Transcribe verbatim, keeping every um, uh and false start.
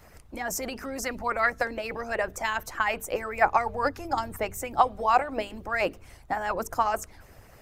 Now, city crews in Port Arthur neighborhood of Taft Heights area are working on fixing a water main break. Now, that was caused